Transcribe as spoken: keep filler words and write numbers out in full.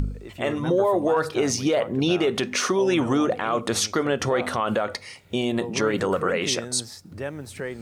And more work is yet needed to truly root out discriminatory conduct in jury deliberations.